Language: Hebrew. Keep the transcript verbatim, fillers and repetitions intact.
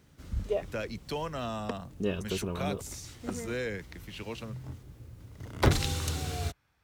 את העיתון המשוקץ הזה, כפי שראש הממשלה...